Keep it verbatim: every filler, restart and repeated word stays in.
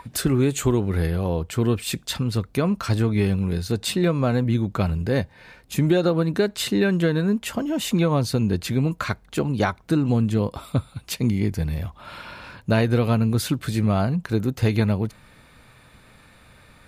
이틀 후에 졸업을 해요. 졸업식 참석 겸 가족여행을 해서 칠 년 만에 미국 가는데 준비하다 보니까 칠 년 전에는 전혀 신경 안 썼는데 지금은 각종 약들 먼저 챙기게 되네요. 나이 들어가는 거 슬프지만 그래도 대견하고